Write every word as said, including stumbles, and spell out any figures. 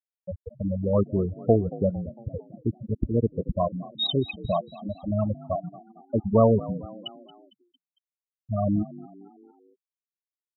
and the larger whole of government. This is a political problem, a social problem, an economic problem, as well as an um,